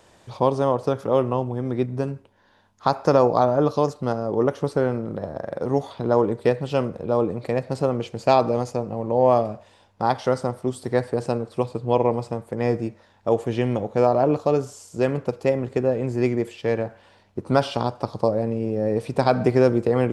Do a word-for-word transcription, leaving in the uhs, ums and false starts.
الحوار زي ما قلت لك في الاول ان هو مهم جدا. حتى لو على الاقل خالص ما بقولكش مثلا آه، روح لو الامكانيات مثلا لو الامكانيات مثلا مش مساعده مثلا، او اللي هو معكش مثلا فلوس تكفي مثلا انك تروح تتمرن مثلا في نادي او في جيم او كده، على الاقل خالص زي ما انت بتعمل كده انزل اجري في الشارع، اتمشى حتى خطأ يعني. آه، في تحدي كده بيتعمل